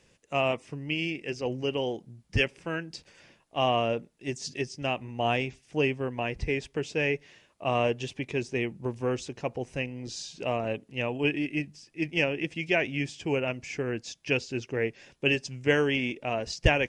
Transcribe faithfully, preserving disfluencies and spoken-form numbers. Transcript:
uh, for me, is a little different. Uh, it's it's not my flavor, my taste per se. Uh, just because they reverse a couple things, uh, you know, it, it's it, you know, if you got used to it, I'm sure it's just as great. But it's very uh, Static